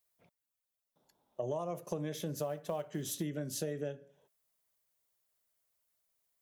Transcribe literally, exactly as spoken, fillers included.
A lot of clinicians I talk to, Stephen, say that